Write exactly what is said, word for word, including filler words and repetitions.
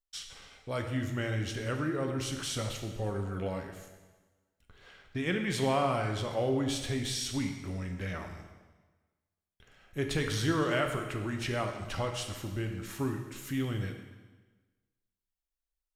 like you've managed every other successful part of your life. The enemy's lies always taste sweet going down. It takes zero effort to reach out and touch the forbidden fruit, feeling it